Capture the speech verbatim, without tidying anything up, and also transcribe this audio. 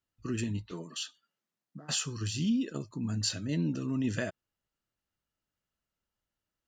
progenitors. Va sorgir al començament de l'univers.